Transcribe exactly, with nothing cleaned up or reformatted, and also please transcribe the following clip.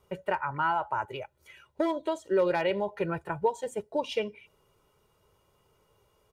nuestra amada patria. Juntos lograremos que nuestras voces se escuchen